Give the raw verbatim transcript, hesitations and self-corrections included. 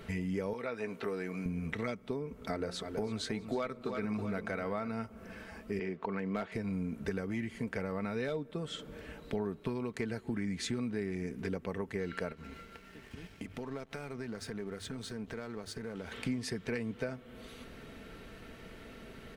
Y ahora dentro de un rato, a las once y cuarto, tenemos una caravana eh, con la imagen de la Virgen, caravana de autos, por todo lo que es la jurisdicción de, de la Parroquia del Carmen. Y por la tarde la celebración central va a ser a las quince treinta.